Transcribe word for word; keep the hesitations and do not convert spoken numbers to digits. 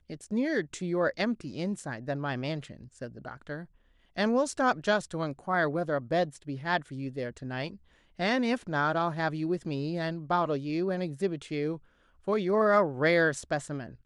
"It's nearer to your empty inside than my mansion," said the doctor, "and we'll stop just to inquire whether a bed's to be had for you there tonight, and if not, I'll have you with me, and bottle you and exhibit you, for you're a rare specimen.